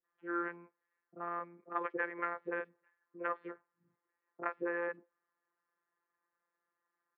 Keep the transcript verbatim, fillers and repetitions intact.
urine. Um, I looked at him and I said, no, sir. I said,